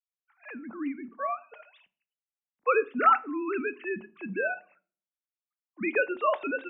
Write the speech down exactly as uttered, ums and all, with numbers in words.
and the grieving process. But it's not limited to death, because it's also necessary